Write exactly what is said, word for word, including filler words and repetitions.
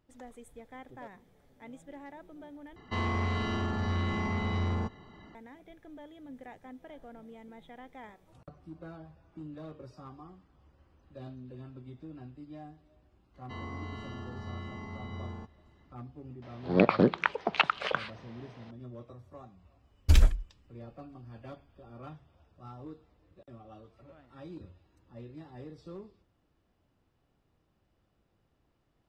Basis Jakarta. Anies berharap pembangunan dan kembali menggerakkan perekonomian masyarakat. Kita tinggal bersama dan dengan begitu nantinya kampung ini bisa menjadi salah satu contoh kampung dibangun bahasa Inggris namanya waterfront, kelihatan menghadap ke arah laut, eh, laut air, airnya air so